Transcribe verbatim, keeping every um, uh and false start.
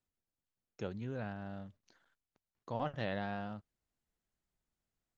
kiểu như là có thể là